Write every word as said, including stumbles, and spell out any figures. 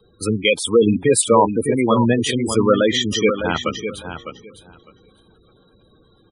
and gets really pissed off if anyone mentions the relationship happened.